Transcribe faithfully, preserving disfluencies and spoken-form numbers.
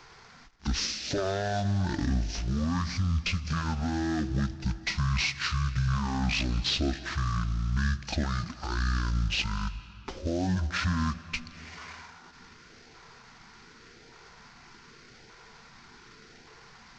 The fun of working together with the two studios on such a uniquely A N Z project